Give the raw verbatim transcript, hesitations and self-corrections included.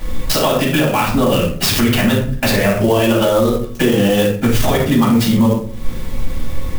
Så og det bliver bare sådan noget, selvfølgelig kan man. Altså jeg bruger allerede øh, frygtelig mange timer